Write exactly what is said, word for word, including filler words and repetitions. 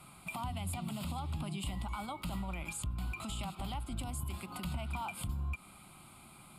five and seven o'clock position to unlock the motors. Push up the left joystick to take off.